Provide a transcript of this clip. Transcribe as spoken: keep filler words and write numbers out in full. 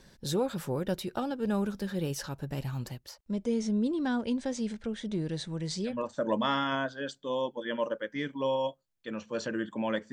Zorg ervoor dat u alle benodigde gereedschappen bij de hand hebt. Met deze minimaal invasieve procedures worden zeer... Podríamos hacerlo más, esto, podríamos repetirlo, que nos puede servir como lección.